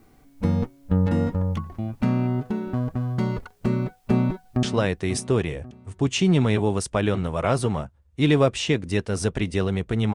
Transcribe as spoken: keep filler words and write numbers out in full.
Шла эта история в пучине моего воспаленного разума или вообще где-то за пределами понимания.